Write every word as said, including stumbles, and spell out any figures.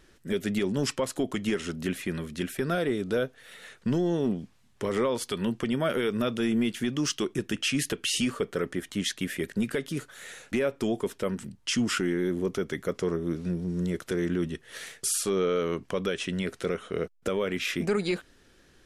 это дело. Ну уж поскольку держат дельфинов в дельфинарии, да, ну, пожалуйста, ну, понимаю, надо иметь в виду, что это чисто психотерапевтический эффект. Никаких биотоков, там, чуши вот этой, которую некоторые люди с подачи некоторых товарищей... Других.